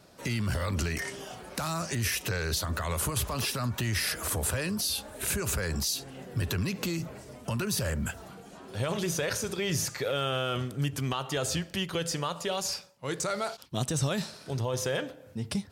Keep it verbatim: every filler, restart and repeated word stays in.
im Hörnli. Da ist der Sankt Galler Fußballstammtisch von Fans für Fans mit dem Niki und dem Sam. Hörnli sechsunddreißig äh, mit dem Matthias Hüppi. Grüezi Matthias. Hoi zusammen. Matthias, hoi. Und hoi Sam. Niki.